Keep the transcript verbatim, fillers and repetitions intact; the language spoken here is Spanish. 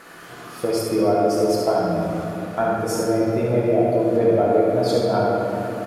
Festivales de España, antecedente inmediato del Ballet Nacional.